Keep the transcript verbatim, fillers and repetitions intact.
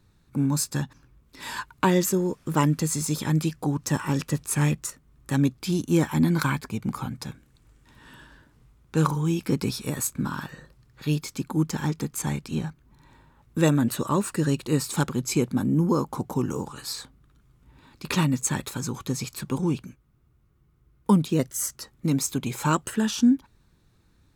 musste. Also wandte sie sich an die gute alte Zeit, damit die ihr einen Rat geben konnte. »Beruhige dich erst mal«, riet die gute alte Zeit ihr. »Wenn man zu aufgeregt ist, fabriziert man nur Kokolores.« Die kleine Zeit versuchte sich zu beruhigen. »Und jetzt nimmst du die Farbflaschen